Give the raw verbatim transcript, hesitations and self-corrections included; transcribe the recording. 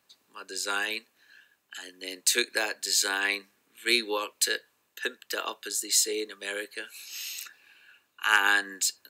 my design, and then took that design, reworked it, pimped it up, as they say in America, and